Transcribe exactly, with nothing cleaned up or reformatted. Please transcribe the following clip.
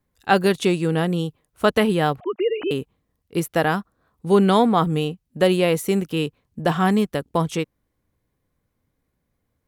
اگرچہ یونانی فتح یاب ہوتے رہے اس طرح وہ نو ماہ میں دریائے سندھ کے دہانے تک پہنچے ۔